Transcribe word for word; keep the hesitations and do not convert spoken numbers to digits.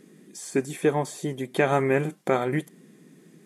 se différencie du caramel par l'utilisation